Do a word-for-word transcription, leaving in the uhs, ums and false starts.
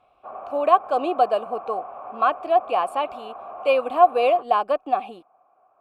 थोडा कमी बदल होतो, मात्र त्यासाठी तेवढा वेळ लागत नाही.